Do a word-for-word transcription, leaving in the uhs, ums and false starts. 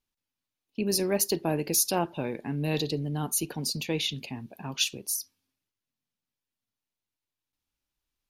He was arrested by the Gestapo and murdered in the Nazi concentration camp Auschwitz.